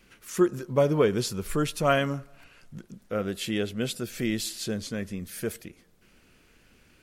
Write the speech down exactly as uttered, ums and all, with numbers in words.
For, by the way, this is the first time uh, that she has missed the feast since nineteen fifty.